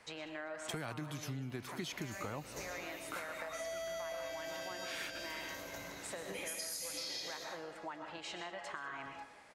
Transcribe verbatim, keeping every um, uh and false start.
저희 아들도 중인데 소개시켜줄까요?